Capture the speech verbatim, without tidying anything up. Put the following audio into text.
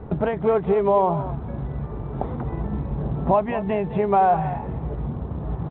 Priključimo pobjednicima